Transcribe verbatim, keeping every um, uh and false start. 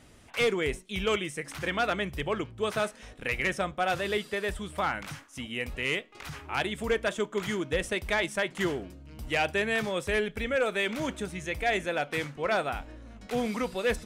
Héroes y lolis extremadamente voluptuosas regresan para deleite de sus fans. Siguiente, Arifureta Shokugyu de Sekai Saikyu. Ya tenemos el primero de muchos isekais de la temporada. Un grupo de